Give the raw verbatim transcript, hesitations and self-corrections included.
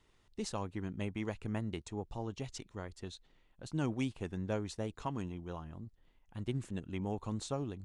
This argument may be recommended to apologetic writers as no weaker than those they commonly rely on, and infinitely more consoling.